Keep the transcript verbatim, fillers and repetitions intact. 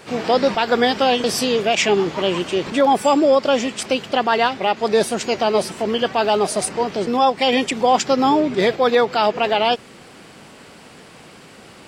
Com todo o pagamento a gente se vexame pra gente. De uma forma ou outra a gente tem que trabalhar para poder sustentar nossa família, pagar nossas contas. Não é o que a gente gosta não, de recolher o carro pra garagem.